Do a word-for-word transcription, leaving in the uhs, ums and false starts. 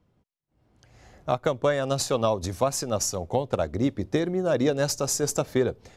A campanha nacional de vacinação contra a gripe terminaria nesta sexta-feira.